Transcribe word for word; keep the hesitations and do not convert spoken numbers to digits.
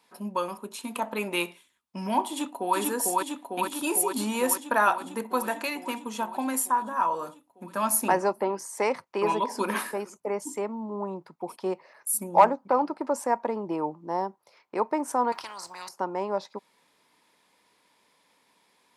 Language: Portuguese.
com o banco, tinha que aprender um monte de coisas, de coisa, de quinze dias para depois daquele tempo já começar a dar aula. Então, assim... Mas eu tenho certeza que isso me fez crescer muito, porque Sim. olha o tanto que você aprendeu, né? Eu pensando aqui nos meus também, eu acho que eu